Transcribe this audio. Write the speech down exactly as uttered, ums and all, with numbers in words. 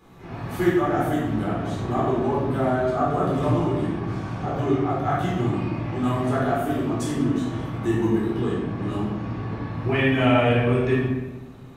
Fake, I got fake guys. You know, I go to work guys. I do it all over again. I do it. I, I keep doing it. You know, because I got faith in my teammates. They will make a play. You know. When uh, did